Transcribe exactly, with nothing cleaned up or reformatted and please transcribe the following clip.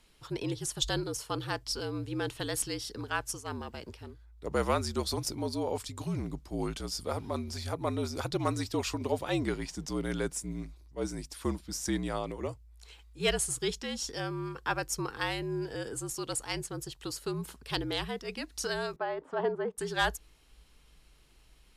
ein ähnliches Verständnis von hat, wie man verlässlich im Rat zusammenarbeiten kann. Dabei waren Sie doch sonst immer so auf die Grünen gepolt. Das hat man sich, hat man, hatte man sich doch schon drauf eingerichtet, so in den letzten, weiß ich nicht, fünf bis zehn Jahren, oder? Ja, das ist richtig. Ähm, aber zum einen äh, ist es so, dass einundzwanzig plus fünf keine Mehrheit ergibt äh, bei zweiundsechzig Rats.